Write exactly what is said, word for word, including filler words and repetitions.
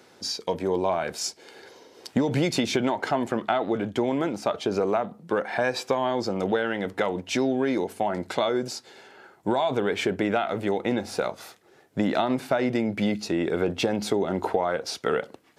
of your lives. Your beauty should not come from outward adornment such as elaborate hairstyles and the wearing of gold jewelry or fine clothes. Rather, it should be that of your inner self, the unfading beauty of a gentle and quiet spirit.